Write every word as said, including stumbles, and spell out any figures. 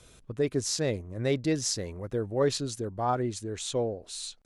But they could sing, and they did sing with their voices, their bodies, their souls.